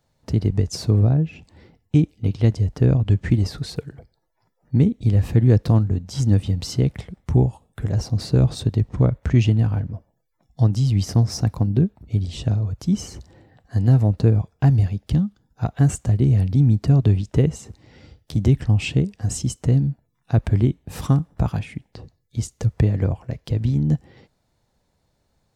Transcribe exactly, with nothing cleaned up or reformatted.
les bêtes sauvages et les gladiateurs depuis les sous-sols. Mais il a fallu attendre le dix-neuvième siècle pour que l'ascenseur se déploie plus généralement. En dix-huit cent cinquante-deux, Elisha Otis, un inventeur américain, a installé un limiteur de vitesse qui déclenchait un système appelé frein parachute. Il stoppait alors la cabine